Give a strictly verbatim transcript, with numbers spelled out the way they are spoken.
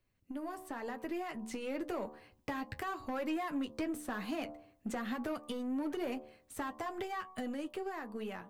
ᱱᱚᱣᱟ ᱥᱟᱞᱟᱫ ᱨᱮᱭᱟᱜ ᱡᱤᱭᱟᱹᱲ ᱫᱚ ᱴᱟᱴᱠᱟ ᱦᱚᱭ ᱨᱮᱭᱟᱜ ᱢᱤᱫᱴᱮᱱ ᱥᱟᱦᱮᱫ ᱡᱟᱦᱟᱸ ᱫᱚ ᱤᱧ ᱢᱩᱫᱽᱨᱮ ᱥᱟᱛᱟᱢ ᱨᱮᱭᱟᱜ ᱟᱹᱱᱟᱹᱭᱠᱟᱹᱣᱮ ᱟᱹᱜᱩᱭᱟ ᱾